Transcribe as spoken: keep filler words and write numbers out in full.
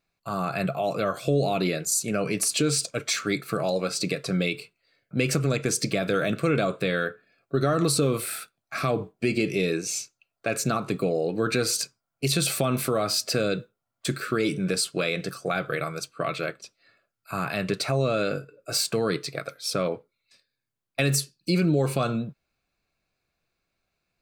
uh, and all our whole audience. You know, it's just a treat for all of us to get to make make something like this together and put it out there, regardless of how big it is. That's not the goal. We're just it's just fun for us to to create in this way and to collaborate on this project uh, and to tell a, a story together. So, and it's even more fun